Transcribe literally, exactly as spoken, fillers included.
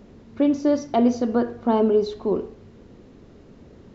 Princess Elizabeth Primary School.